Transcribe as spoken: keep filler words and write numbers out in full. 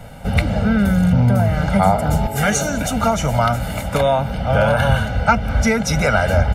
嗯，对啊，太紧张。你们是住高雄吗？对啊。对啊。那今天几点来的？